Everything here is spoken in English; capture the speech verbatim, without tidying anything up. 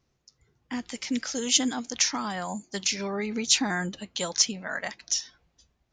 At the conclusion of the trial, the jury returned a guilty verdict.